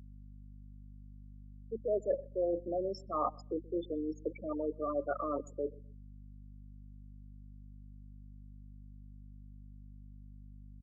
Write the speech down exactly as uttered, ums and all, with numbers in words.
The desert filled many stops with visions the camel driver answered.